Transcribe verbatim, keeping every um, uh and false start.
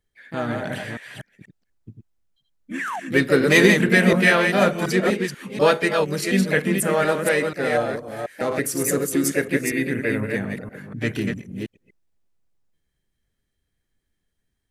हाँ बिल्कुल, मैं भी प्रिपेयर होके आऊंगा। तुझे भी बहुत एक मुश्किल कठिन सवालों का एक टॉपिक्स वो सब चूज करके मैं भी प्रिपेयर होके आऊंगा, देखेंगे।